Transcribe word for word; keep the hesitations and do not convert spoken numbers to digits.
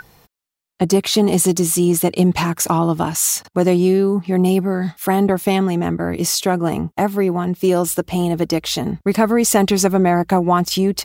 Addiction is a disease that impacts all of us. Whether you, your neighbor, friend, or family member is struggling, everyone feels the pain of addiction. Recovery Centers of America wants you to